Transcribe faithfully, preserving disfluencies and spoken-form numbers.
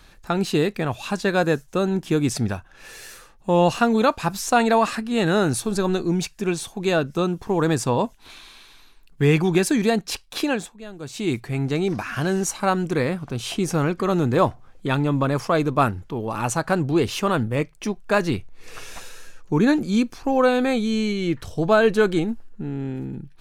당시에 꽤나 화제가 됐던 기억이 있습니다. 어, 한국이나 밥상이라고 하기에는 손색 없는 음식들을 소개하던 프로그램에서 외국에서 유래한 치킨을 소개한 것이 굉장히 많은 사람들의 어떤 시선을 끌었는데요. 양념 반에 프라이드 반, 또 아삭한 무에 시원한 맥주까지. 우리는 이 프로그램의 이 도발적인 음,